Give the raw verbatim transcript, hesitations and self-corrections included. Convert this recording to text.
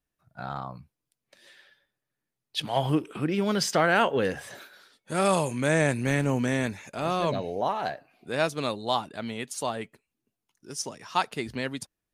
Um, Jamal, who who do you want to start out with? Oh man, man, oh man. Um, a lot. There has been a lot. I mean, it's like it's like hotcakes, man. Every time